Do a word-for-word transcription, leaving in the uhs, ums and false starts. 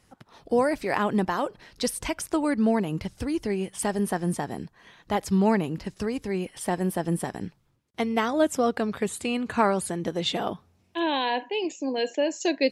Or if you're out and about, just text the word morning to three three seven seven seven. That's morning to three three seven seven seven. And now let's welcome Christine Carlson to the show. Ah, thanks, Melissa. So good